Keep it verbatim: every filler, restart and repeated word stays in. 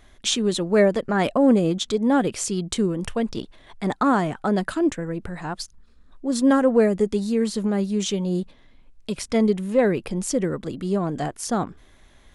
She was aware that my own age did not exceed two and twenty, and I, on the contrary perhaps, was not aware that the years of my Eugenie extended very considerably beyond that sum.